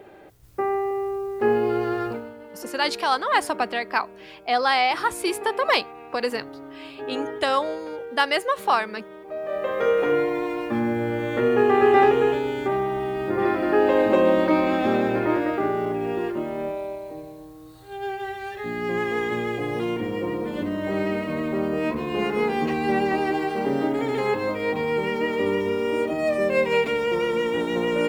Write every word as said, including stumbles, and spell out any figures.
Uma sociedade que ela não é só patriarcal, ela é racista também, por exemplo. Então, da mesma forma...